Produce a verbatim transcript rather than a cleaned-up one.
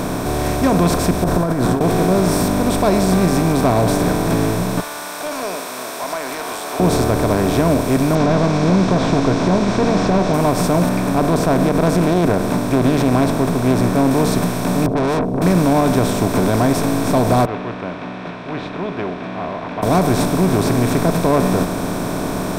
e é um doce que se popularizou pelas, pelos países vizinhos da Áustria. Como a maioria dos doces daquela região, ele não leva muito açúcar, que é um diferencial com relação à doçaria brasileira, de origem mais portuguesa. Então, é um doce com um teor menor de açúcar, é mais saudável, portanto. O strudel, a, a palavra strudel significa torta.